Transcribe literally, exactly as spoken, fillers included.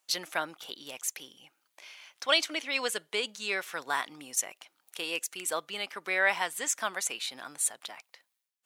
From K E X P. twenty twenty-three was a big year for Latin music. K E X P's Albina Cabrera has this conversation on the subject.